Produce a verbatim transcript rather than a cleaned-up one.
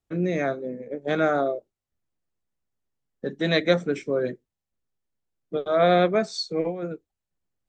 فاهمني؟ يعني هنا الدنيا قافلة شوية. فبس هو